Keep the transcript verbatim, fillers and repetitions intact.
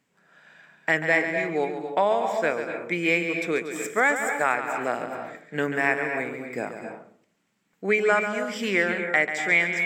and that you will also be able to express God's love no matter where you go. We love you here at Trans